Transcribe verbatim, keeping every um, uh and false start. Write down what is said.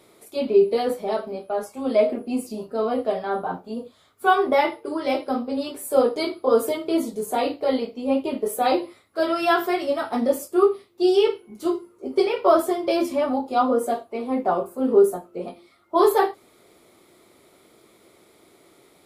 इसके डेटर्स है अपने पास टू लाख रुपीज रिकवर करना बाकी। From that to lakh company एक सर्टेन परसेंटेज डिसाइड कर लेती है कि डिसाइड करो या फिर यू नो अंडरस्टूड कि ये जो इतने परसेंटेज है वो क्या हो सकते हैं, डाउटफुल हो सकते हैं, हो सकते